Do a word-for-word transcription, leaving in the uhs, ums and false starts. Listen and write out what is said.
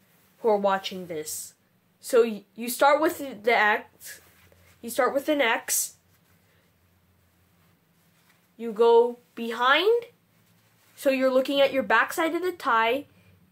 who are watching this. So y you start with the, the X. You start with an X. You go behind. So you're looking at your back side of the tie.